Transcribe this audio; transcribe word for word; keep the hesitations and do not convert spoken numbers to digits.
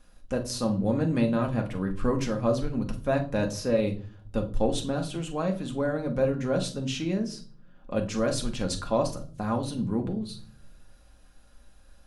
That some woman may not have to reproach her husband with the fact that, say, the postmaster's wife is wearing a better dress than she is? A dress which has cost a thousand rubles?